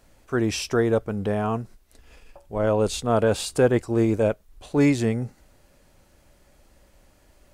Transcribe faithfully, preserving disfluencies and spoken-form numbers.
pretty straight up and down. While it's not aesthetically that pleasing,